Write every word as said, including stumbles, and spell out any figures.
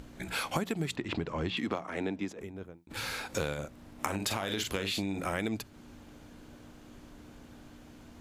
Heute möchte ich mit euch über einen dieser inneren äh, Anteile sprechen, einem